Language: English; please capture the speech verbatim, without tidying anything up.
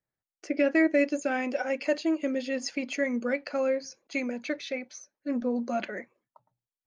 Together they designed eye-catching images featuring bright colors, geometric shapes, and bold lettering.